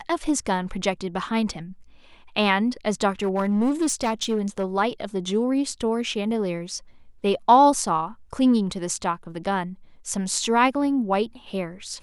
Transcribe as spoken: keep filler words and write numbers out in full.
of his gun projected behind him. And, as Doctor Warren moved the statue into the light of the jewelry store chandeliers, they all saw, clinging to the stock of the gun, some straggling white hairs.